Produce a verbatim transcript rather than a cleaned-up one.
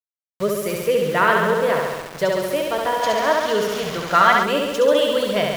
गुस्से से लाल हो गया जब उसे पता चला कि उसकी दुकान में चोरी हुई है।